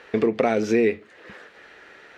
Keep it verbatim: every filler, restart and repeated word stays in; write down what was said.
Sempre um prazer